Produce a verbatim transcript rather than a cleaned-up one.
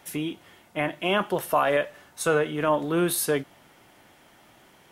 feet and amplify it so that you don't lose signal.